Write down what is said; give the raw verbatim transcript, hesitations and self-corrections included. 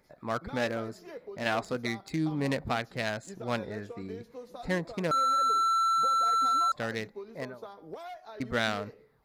Mark Meadows, and I also do two minute podcasts. One is the Tarantino started, and Brown,